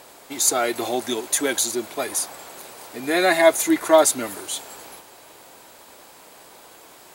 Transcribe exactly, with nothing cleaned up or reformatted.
each side to hold the two X's in place. And then I have three cross members.